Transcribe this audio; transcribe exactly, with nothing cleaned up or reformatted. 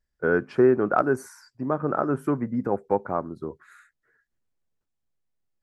äh, chillen und alles, die machen alles so, wie die drauf Bock haben, so.